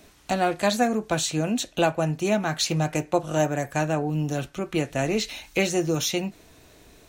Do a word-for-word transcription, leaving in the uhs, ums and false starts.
En el cas d'agrupacions, la quantia màxima que pot rebre cada un dels propietaris és de dos-cents